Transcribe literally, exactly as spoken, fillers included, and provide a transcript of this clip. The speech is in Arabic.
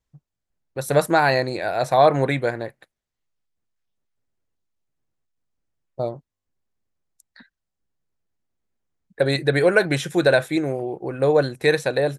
بس بسمع يعني اسعار مريبة هناك. اه. ده, بي... ده بيقول لك بيشوفوا دلافين و... واللي هو الترسة اللي هي